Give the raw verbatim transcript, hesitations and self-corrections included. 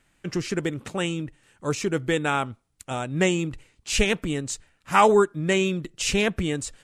Central should have been claimed or should have been um, uh, named champions. Howard named champions